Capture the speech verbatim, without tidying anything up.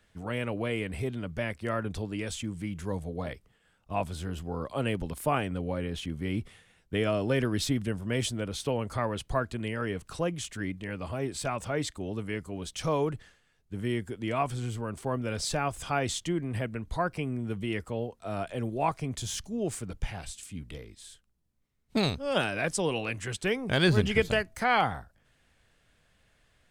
ran away and hid in a backyard until the S U V drove away. Officers were unable to find the white S U V. They uh, later received information that a stolen car was parked in the area of Clegg Street near the high, South High School. The vehicle was towed. The vehicle, the officers were informed that a South High student had been parking the vehicle uh, and walking to school for the past few days. Hmm. Ah, that's a little interesting. That is Where'd interesting. you get that car?